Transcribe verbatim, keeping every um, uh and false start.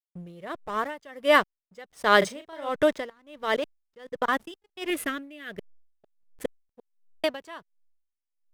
मेरा पारा चढ़ गया जब साझे पर ऑटो चलाने वाले जल्दबाजी में मेरे सामने आ गए। बचा